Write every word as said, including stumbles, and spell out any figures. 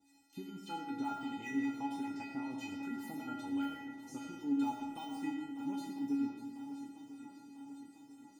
Humans started adopting alien culture and technology in a pretty fundamental way. Some people adopted thought speak, but most people didn't.